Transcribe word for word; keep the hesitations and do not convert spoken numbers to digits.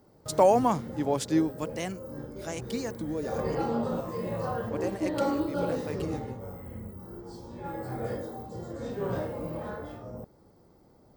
Stormer i vores liv, hvordan reagerer du og jeg på det? Hvordan agerer vi? Hvordan reagerer vi?